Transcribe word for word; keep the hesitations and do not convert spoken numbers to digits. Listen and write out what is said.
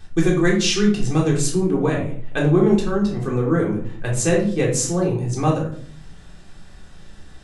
With a great shriek his mother swooned away, and the women turned him from the room, and said he had slain his mother.